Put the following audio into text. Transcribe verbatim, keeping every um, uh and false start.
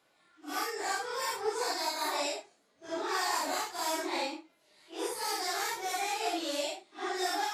मन अपने पूछा जाता है तुम्हारा रब कौन है? इसका जवाब देने के लिए हम लोग